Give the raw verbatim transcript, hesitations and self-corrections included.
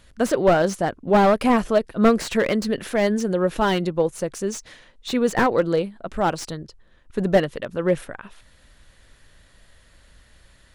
Thus it was that, while a Catholic amongst her intimate friends and the refined of both sexes, she was outwardly a Protestant, for the benefit of the riffraff.